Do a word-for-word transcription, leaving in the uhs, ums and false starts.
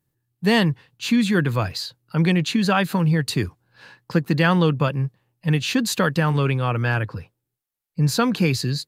Then, choose your device. I'm going to choose iPhone here too. Click the download button, and it should start downloading automatically. In some cases,